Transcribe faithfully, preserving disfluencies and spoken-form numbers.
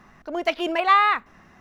ก็มึงจะกินไหมล่ะ